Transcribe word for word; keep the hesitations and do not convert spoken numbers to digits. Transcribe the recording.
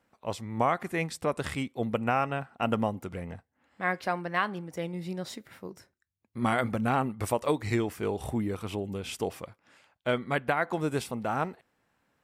als marketingstrategie om bananen aan de man te brengen. Maar ik zou een banaan niet meteen nu zien als superfood. Maar een banaan bevat ook heel veel goede, gezonde stoffen. Um, maar daar komt het dus vandaan.